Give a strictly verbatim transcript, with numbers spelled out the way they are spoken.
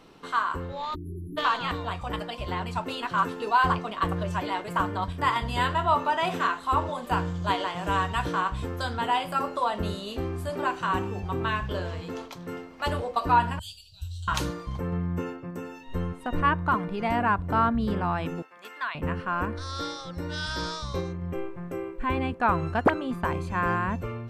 ค่ะค่ะเนี่ยหลายคนอาจจะเคยเห็นแล้วใน ช้อปปี้ นะคะหรือว่าหลายคนเนี่ยอาจจะเคยใช้แล้วด้วยซ้ำเนาะแต่อันเนี้ยแม่โบก็ได้หาข้อมูลจากหลายๆร้านนะคะจนมาได้เจ้าตัวนี้ซึ่งราคาถูกมากๆเลยมาดูอุปกรณ์ข้างในกันดีกว่าค่ะสภาพกล่องที่ได้รับก็มีรอยบุบนิดหน่อยนะคะ oh, no. ภายในกล่องก็จะมีสายชาร์จ